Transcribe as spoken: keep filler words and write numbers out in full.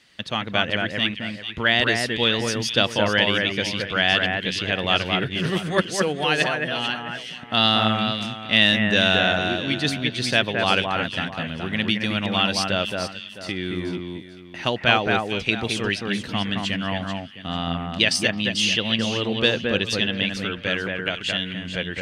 I talk about everything. everything. Brad has spoiled some stuff already, already because he's Brad and because he had a lot of views before, so why the hell not? Um, and uh, we just we just have a lot of content coming. We're going to be doing a lot of stuff to help out with Table Stories income in general. Um, yes, that means shilling a little bit, but it's going to make for better production, better